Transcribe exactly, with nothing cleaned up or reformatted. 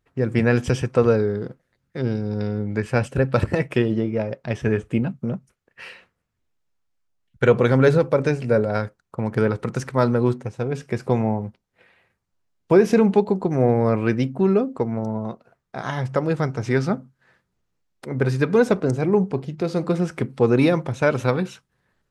Y al final se hace todo el, el desastre para que llegue a, a ese destino, ¿no? Pero por ejemplo, esa parte es de la, como que de las partes que más me gusta, ¿sabes? Que es como, puede ser un poco como ridículo, como, ah, está muy fantasioso, pero si te pones a pensarlo un poquito, son cosas que podrían pasar, ¿sabes?